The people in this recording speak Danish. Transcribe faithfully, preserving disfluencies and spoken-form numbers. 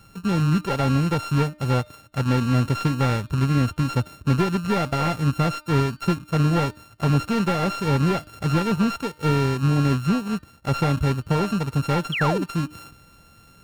Det bliver en myt, er der nogen, der siger, altså, at man, man kan se, hvad politikerne spiser. Men det her, det bliver bare en fast øh, ting fra nu af. Og måske endda også øh, mere. Altså, jeg vil huske øh, Mona Juhl og Søren Pape Poulsen, hvor det konservative Folkeparti